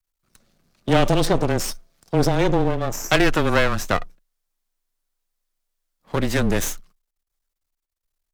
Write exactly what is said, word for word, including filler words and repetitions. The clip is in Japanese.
いや、楽しかったです。堀さん、ありがとうございます。ありがとうございました。堀潤です。